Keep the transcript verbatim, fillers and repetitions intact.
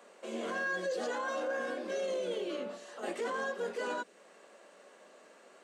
And the jar and me, a cup, a cup.